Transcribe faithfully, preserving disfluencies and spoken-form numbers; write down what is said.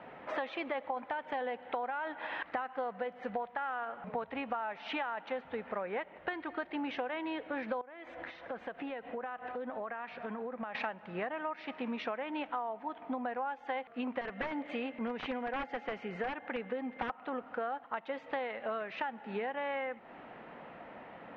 să și decontați electoral dacă veți vota împotriva și a acestui proiect, pentru că timișorenii își doresc să fie curat în oraș în urma șantierelor și timișorenii au avut numeroase intervenții și numeroase sesizări privind faptul că aceste șantiere